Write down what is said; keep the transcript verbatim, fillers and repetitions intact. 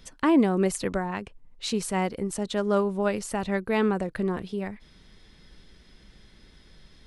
"I know, Mister Bragg," she said in such a low voice that her grandmother could not hear.